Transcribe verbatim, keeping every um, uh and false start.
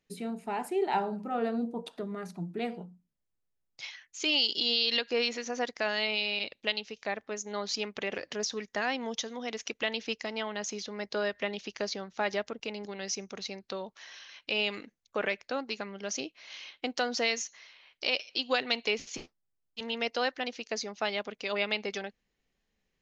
solución fácil a un problema un poquito más complejo. Sí, y lo que dices acerca de planificar, pues no siempre re- resulta. Hay muchas mujeres que planifican y aún así su método de planificación falla porque ninguno es cien por ciento em, correcto, digámoslo así. Entonces, eh, igualmente, si si mi método de planificación falla, porque obviamente yo no